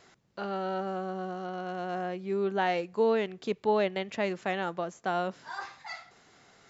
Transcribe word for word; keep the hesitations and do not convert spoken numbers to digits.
uh you like go and kaypoh and then try to find out about stuff